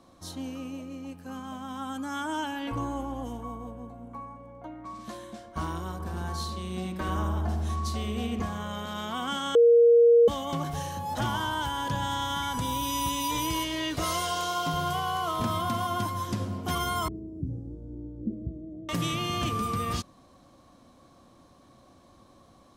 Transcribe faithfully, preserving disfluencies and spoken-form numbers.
지가 날고 아가씨가 지나 바람이 일고